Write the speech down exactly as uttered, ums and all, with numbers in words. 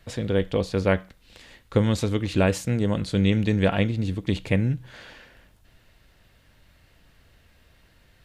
Direktors, der sagt, können wir uns das wirklich leisten, jemanden zu nehmen, den wir eigentlich nicht wirklich kennen?